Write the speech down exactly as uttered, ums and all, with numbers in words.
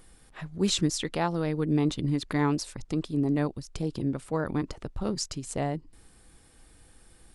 "I wish Mister Galloway would mention his grounds for thinking the note was taken before it went to the post," he said.